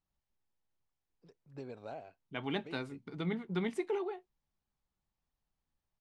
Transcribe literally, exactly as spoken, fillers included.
De, de verdad. La pulenta, ¿veis? dos mil, dos mil cinco la wea.